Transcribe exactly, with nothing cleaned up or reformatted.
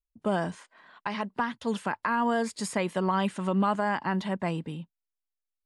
birth, I had battled for hours to save the life of a mother and her baby.